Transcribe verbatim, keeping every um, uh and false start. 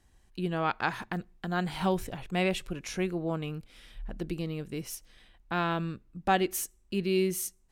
you know, a, a, an, an unhealthy, maybe I should put a trigger warning at the beginning of this. Um, but it's, it is